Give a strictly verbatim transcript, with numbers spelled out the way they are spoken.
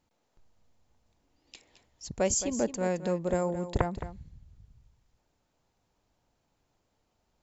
спасибо твое доброе утро